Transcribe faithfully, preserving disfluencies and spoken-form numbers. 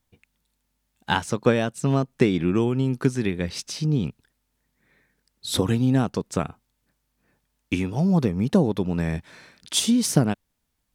あそこへ集まっている浪人崩れが七人。それにな、とっつぁん、今まで見たこともねえ小さな